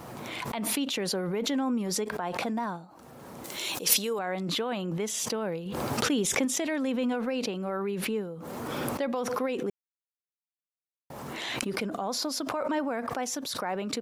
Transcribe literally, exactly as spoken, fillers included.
and features original music by Canal. If you are enjoying this story, please consider leaving a rating or a review. They're both greatly. You can also support my work by subscribing to